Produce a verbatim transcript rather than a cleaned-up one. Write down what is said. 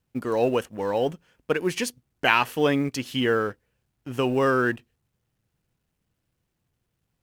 girl with world, but it was just baffling to hear the word